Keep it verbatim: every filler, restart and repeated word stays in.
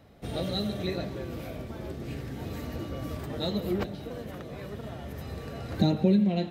അതൊന്ന് ക്ലിയർ ആക്കി അതൊന്ന് ഫുൾ ടാർപോളിൻ